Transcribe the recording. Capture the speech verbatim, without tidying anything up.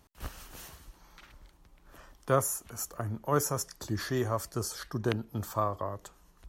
Das ist ein äußerst klischeehaftes Studentenfahrrad.